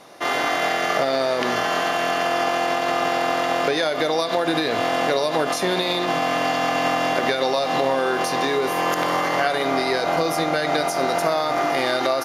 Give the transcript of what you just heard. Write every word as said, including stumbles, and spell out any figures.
Um, but yeah, I've got a lot more to do. I've got a lot more tuning. I've got a lot more to do with adding the uh, posing magnets on the top, and also